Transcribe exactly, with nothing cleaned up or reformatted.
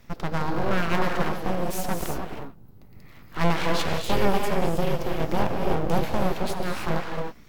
متضامنة على طرفي الصدر على حاشيتها التي من جهة الرداء ومن داخل غصن الحلق.